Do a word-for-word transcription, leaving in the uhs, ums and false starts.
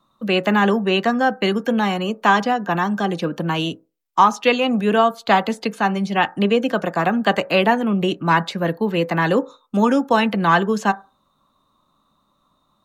వేతనాలు వేగంగా పెరుగుతున్నాయని తాజా గణాంకాలు చెబుతున్నాయి. ఆస్ట్రేలియన్ బ్యూరో ఆఫ్ స్టాటిస్టిక్స్ అందించిన నివేదిక ప్రకారం గత ఏడాది నుండి మార్చి వరకు వేతనాలు మూడు పాయింట్ నాలుగు శాతం